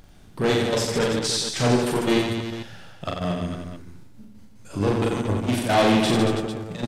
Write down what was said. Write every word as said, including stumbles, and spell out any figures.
great health traits, trouble-free, um, a little bit more beef value to it.